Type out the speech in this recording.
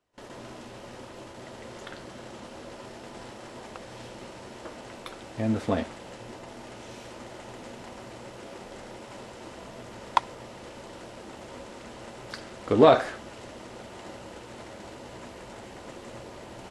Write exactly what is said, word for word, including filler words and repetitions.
and the flame. Good luck.